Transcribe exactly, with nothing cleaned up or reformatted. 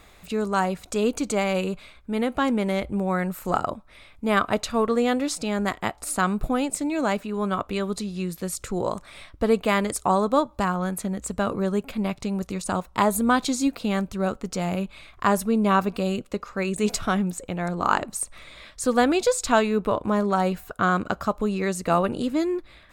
your life day to day, minute by minute, more in flow. Now, I totally understand that at some points in your life, you will not be able to use this tool. But again, it's all about balance, and it's about really connecting with yourself as much as you can throughout the day as we navigate the crazy times in our lives. So let me just tell you about my life um, a couple years ago, and even